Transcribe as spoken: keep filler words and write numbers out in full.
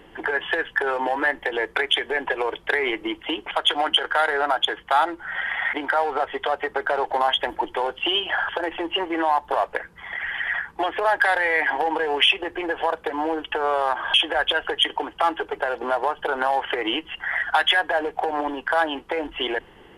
Găsesc momentele precedentelor trei ediții. Facem o încercare în acest an, din cauza situației pe care o cunoaștem cu toții, să ne simțim din nou aproape. Măsura în care vom reuși depinde foarte mult și de această circumstanță pe care dumneavoastră ne oferiți, aceea de a le comunica intențiile